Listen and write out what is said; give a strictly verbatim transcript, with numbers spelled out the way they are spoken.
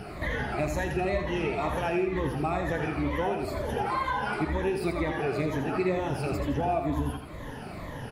Essa ideia de atrairmos mais agricultores, e por isso aqui a presença de crianças, de jovens,